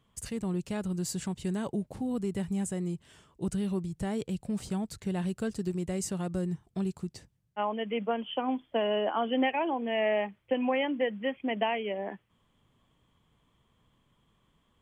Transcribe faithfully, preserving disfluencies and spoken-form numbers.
Dans le cadre de ce championnat au cours des dernières années. Audrey Robitaille est confiante que la récolte de médailles sera bonne. On l'écoute. On a des bonnes chances. Euh, en général, on a c'est une moyenne de dix médailles. Euh,